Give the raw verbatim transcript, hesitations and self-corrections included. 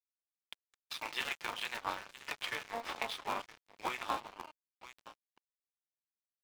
Son directeur général est actuellement François Ouédraogo.